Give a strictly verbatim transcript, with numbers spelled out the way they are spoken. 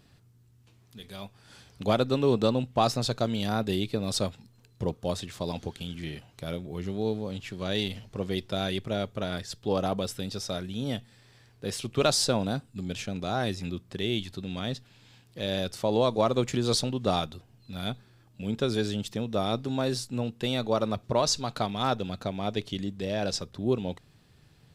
Legal. Agora dando, dando um passo nessa caminhada aí, que é a nossa proposta de falar um pouquinho de... Cara, hoje eu vou, a gente vai aproveitar aí para explorar bastante essa linha da estruturação, né? Do merchandising, do trade e tudo mais. É, tu falou agora da utilização do dado, né? Muitas vezes a gente tem o dado, mas não tem agora na próxima camada, uma camada que lidera essa turma.